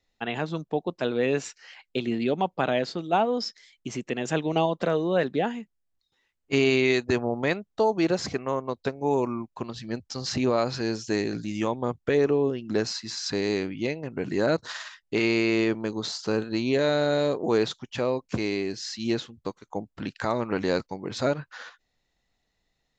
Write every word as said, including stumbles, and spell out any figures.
manejas un poco tal vez el idioma para esos lados y si tenés alguna otra duda del viaje. Eh, de momento, vieras que no, no tengo el conocimiento en sí bases del idioma, pero inglés sí sé bien en realidad. Eh, me gustaría, o he escuchado que sí es un toque complicado en realidad conversar.